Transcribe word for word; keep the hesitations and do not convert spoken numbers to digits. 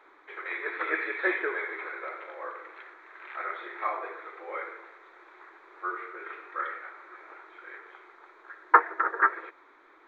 If, if, if you take the way we could have done more, I don't see how they could avoid first visit breaking up.